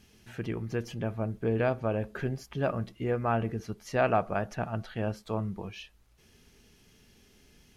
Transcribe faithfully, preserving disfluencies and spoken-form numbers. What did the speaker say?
Für die Umsetzung der Wandbilder war der Künstler und ehemalige Sozialarbeiter Andreas Dornbusch.